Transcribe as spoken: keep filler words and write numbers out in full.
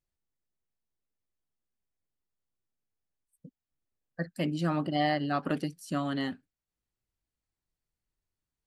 Perché diciamo che è la protezione.